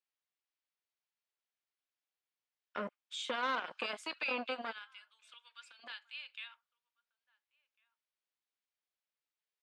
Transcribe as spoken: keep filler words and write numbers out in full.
अच्छा, कैसी पेंटिंग बनाते हो? दूसरों को पसंद आती है क्या?